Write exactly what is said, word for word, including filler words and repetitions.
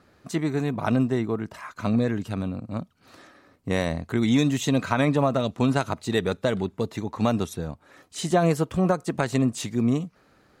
집이 굉장히 많은데 이거를 다 강매를 이렇게 하면은 어? 예. 그리고 이은주 씨는 가맹점 하다가 본사 갑질에 몇 달 못 버티고 그만뒀어요. 시장에서 통닭집 하시는 지금이